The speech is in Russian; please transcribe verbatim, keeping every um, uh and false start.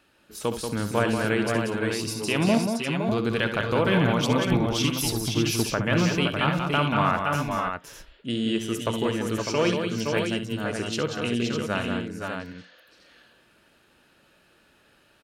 собственную вально-рейтинговую систему, благодаря которой можно получить вышеупомянутый автомат и со спокойной душой не ходить на зачет или экзамен.